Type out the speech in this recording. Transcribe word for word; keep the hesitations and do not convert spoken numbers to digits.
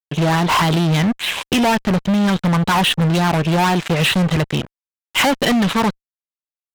ريال حاليا إلى ثلاثمئة وثمانية عشر مليار ريال في عشرين ثلاثين، حيث أن فرص